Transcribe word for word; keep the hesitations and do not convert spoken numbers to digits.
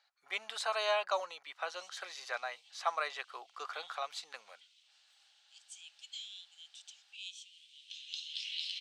बिन्दुसाराया गावनि बिफाजों सोरजिजानाय साम्रायजोखौ गोख्रों खालामसिनदोंमोन।